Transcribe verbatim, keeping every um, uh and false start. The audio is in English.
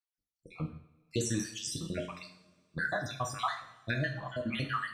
This is just a